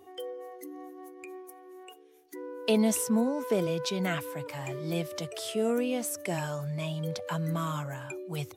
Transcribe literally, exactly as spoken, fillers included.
In a small village in Africa lived a curious girl named Amara with